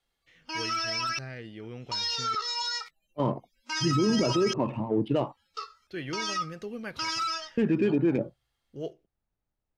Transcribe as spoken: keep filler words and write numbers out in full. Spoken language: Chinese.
我以前在游泳馆训练。嗯，游泳馆都有烤肠，我知道。对，游泳馆里面都会卖烤肠。对的，对的，对的。我